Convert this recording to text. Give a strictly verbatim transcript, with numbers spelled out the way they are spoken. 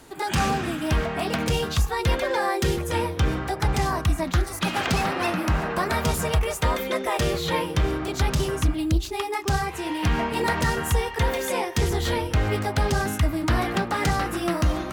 На голые электричества не было нигде, только драки за джинсы с кока-колою. Понавесили крестов на корешей, пиджаки земляничные нагладили, и на танцы кровь всех из ушей. И только ласковый май вел по радио.